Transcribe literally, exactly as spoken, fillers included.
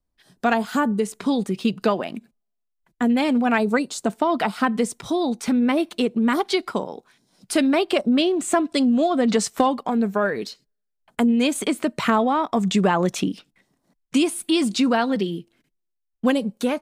but I had this pull to keep going. And then when I reached the fog, I had this pull to make it magical, to make it mean something more than just fog on the road. And this is the power of duality. This is duality. When it gets